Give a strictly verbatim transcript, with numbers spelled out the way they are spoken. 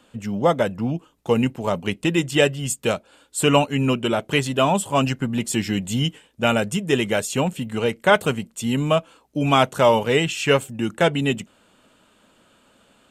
du Ouagadougou, connu pour abriter des djihadistes. Selon une note de la présidence rendue publique ce jeudi, dans la dite délégation figuraient quatre victimes. Oumar Traoré, chef de cabinet du